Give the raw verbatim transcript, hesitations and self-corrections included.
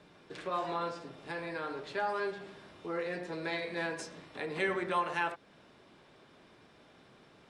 twelve months, depending on the challenge. We're into maintenance, and here we don't have